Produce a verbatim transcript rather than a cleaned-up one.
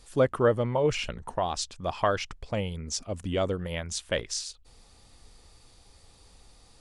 flicker of emotion crossed the harsh planes of the other man's face.